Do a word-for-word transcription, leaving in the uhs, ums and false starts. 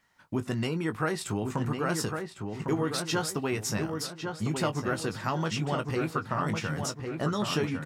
With the Name Your Price tool from Progressive. It works just the way it sounds. You tell Progressive how much you want to pay for car insurance, and they'll show you